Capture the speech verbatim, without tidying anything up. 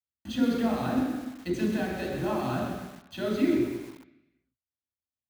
chose God. It's in fact that God chose you.